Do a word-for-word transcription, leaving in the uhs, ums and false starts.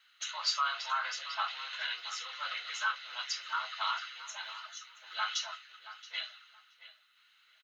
Anspruchsvollen Tagesetappen können Besucher den gesamten Nationalpark mit seinen verschiedenen Landschaften queren.